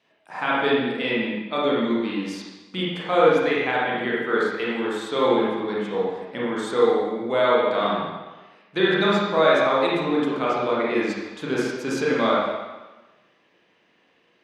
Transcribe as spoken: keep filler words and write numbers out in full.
happen in other movies because they happened here first and were so influential and were so well done. There's no surprise how influential Casablanca is to, this, to cinema